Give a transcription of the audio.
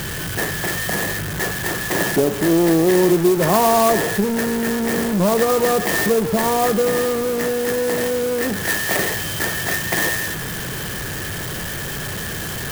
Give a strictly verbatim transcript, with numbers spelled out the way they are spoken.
चतुर्विधाक्षी भगवत प्रसाद